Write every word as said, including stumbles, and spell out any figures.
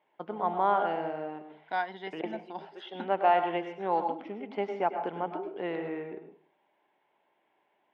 Adım ama eee, Gayri resmi nasıl resmi oldu? dışında gayri resmi oldum çünkü test yaptırmadım. Eee